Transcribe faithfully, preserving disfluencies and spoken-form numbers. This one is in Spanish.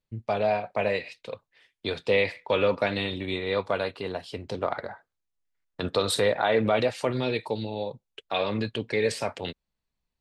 para, para esto. Y ustedes colocan el video para que la gente lo haga. Entonces, hay varias formas de cómo, a dónde tú quieres apuntar.